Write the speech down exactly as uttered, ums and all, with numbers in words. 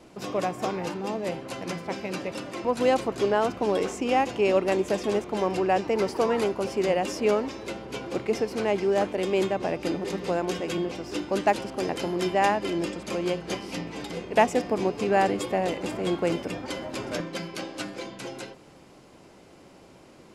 Los corazones, ¿no? de, de nuestra gente. Somos muy afortunados, como decía, que organizaciones como Ambulante nos tomen en consideración, porque eso es una ayuda tremenda para que nosotros podamos seguir nuestros contactos con la comunidad y nuestros proyectos. Gracias por motivar esta, este encuentro.